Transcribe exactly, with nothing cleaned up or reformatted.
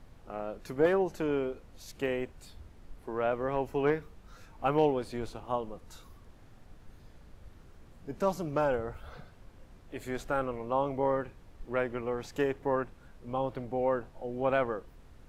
Uh, to be able to skate forever, hopefully, I'm always use a helmet. It doesn't matter if you stand on a longboard, regular skateboard, mountain board, or whatever.